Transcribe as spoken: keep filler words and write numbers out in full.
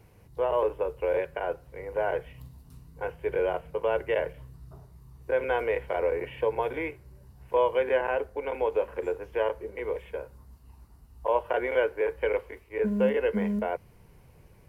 و آزادراه قزوین رشت مسیر رفت و برگشت. ضمن محورهای شمالی فاقد هر گونه مداخلات جوی می باشد. آخرین وضعیت ترافیکی سایر محور